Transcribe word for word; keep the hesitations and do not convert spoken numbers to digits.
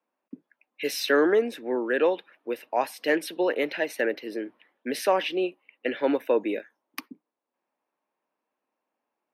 His sermons were riddled with ostensible anti-Semitism, misogyny, and homophobia.